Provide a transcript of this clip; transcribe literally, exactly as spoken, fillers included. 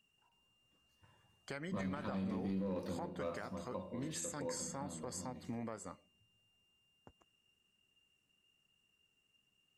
Camille Dumas d'Arnaud, trente-quatre mille cinq cent soixante Montbazin